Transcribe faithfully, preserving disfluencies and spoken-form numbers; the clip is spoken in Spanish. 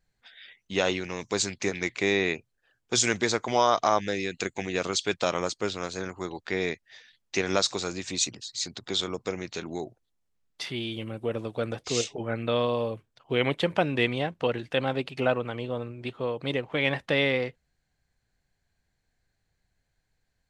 Y ahí uno pues entiende que, pues uno empieza como a, a medio, entre comillas, respetar a las personas en el juego que tienen las cosas difíciles. Y siento que eso lo permite el WoW. Sí, yo me acuerdo cuando estuve jugando, jugué mucho en pandemia por el tema de que, claro, un amigo dijo, miren, jueguen este